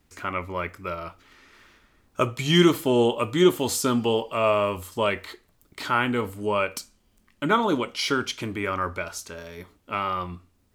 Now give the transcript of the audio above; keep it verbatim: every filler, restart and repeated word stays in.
kind of like the a beautiful a beautiful symbol of like kind of what, and not only what church can be on our best day, um,